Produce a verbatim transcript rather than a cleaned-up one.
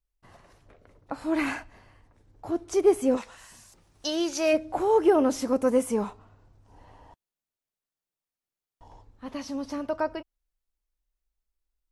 ほら、こっちですよ。イージェー 工業の仕事ですよ。私もちゃんと確認